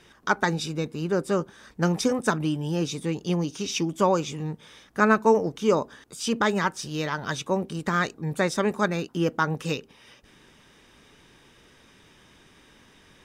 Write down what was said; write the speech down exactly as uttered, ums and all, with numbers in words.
啊，但是呢，伫落做两千十二年的时阵，因为去收租的时阵，敢若讲有去哦西班牙籍的人，也是讲其他毋知啥物款的伊的房客。